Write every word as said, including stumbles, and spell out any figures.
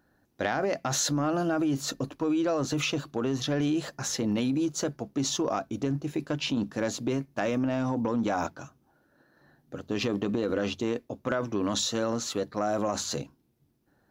Právě Asmal navíc odpovídal ze všech podezřelých asi nejvíce popisu a identifikační kresbě tajemného blonďáka, protože v době vraždy opravdu nosil světlé vlasy.